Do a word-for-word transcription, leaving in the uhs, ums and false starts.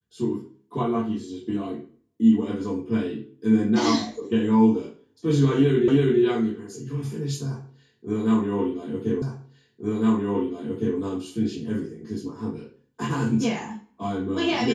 sort of quite lucky to just be like, eat whatever's on the plate. And then now getting older, especially like, you know, you know, when you're young, your parents say, you want to finish that? And then now when you're older, you're like, okay, well, that. And then now when you're older, you're like, okay, well, now I'm just finishing everything because it's my habit. And yeah. I'm, uh, well, yeah, I mean,